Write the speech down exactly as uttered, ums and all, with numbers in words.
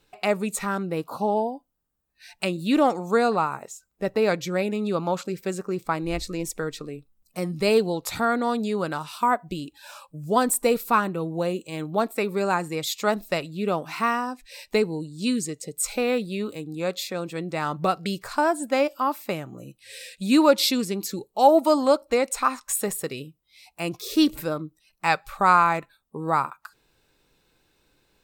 every time they call, and you don't realize that they are draining you emotionally, physically, financially, and spiritually. And they will turn on you in a heartbeat once they find a way in. Once they realize their strength that you don't have, they will use it to tear you and your children down. But because they are family, you are choosing to overlook their toxicity and keep them at Pride Rock.